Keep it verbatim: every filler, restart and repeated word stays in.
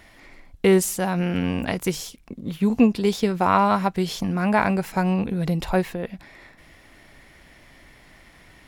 ist, ähm, als ich Jugendliche war, habe ich einen Manga angefangen über den Teufel.